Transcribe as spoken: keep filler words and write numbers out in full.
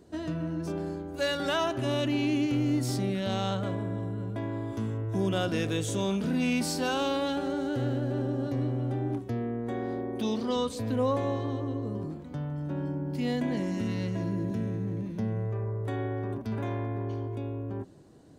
De la caricia, una leve sonrisa, tu rostro tiene.